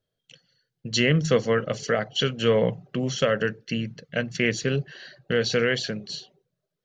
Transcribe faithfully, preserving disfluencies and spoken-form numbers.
James suffered a fractured jaw, two shattered teeth, and facial lacerations.